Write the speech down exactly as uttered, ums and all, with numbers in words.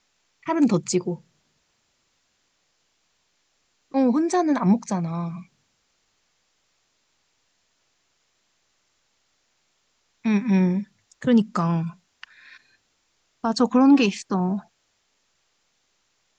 살은 더 찌고. 어, 혼자는 안 먹잖아. 응, 응. 그러니까. 맞아, 그런 게 있어.